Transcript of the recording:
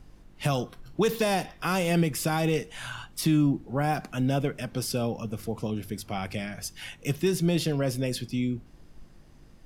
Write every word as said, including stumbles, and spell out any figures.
help. With that, I am excited to wrap another episode of the Foreclosure Fix podcast. If this mission resonates with you,